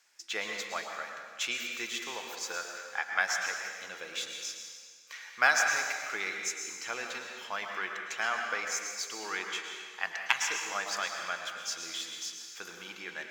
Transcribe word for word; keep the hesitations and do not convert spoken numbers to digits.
James Whitebread, Chief Digital Officer at Mastech Innovations. Mastech creates intelligent, hybrid, cloud-based storage and asset lifecycle management solutions for the media network.